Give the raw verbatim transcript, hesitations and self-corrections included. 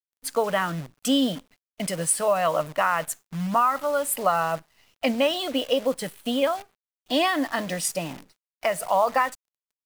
Let's go down deep into the soil of God's marvelous love, and may you be able to feel and understand, as all God's